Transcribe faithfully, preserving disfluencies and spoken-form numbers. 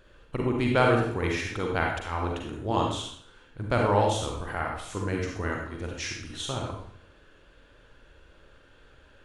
But it would be better that Grace should go back to Allington at once, and better also, perhaps, for Major Grantley that it should be so.